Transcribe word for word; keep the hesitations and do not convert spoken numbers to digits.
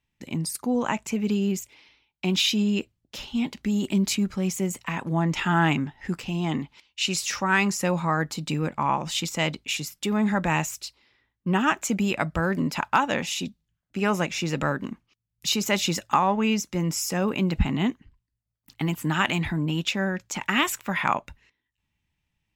in school activities, and she can't be in two places at one time. Who can? She's trying so hard to do it all. She said she's doing her best not to be a burden to others. She feels like she's a burden. She said she's always been so independent, and it's not in her nature to ask for help.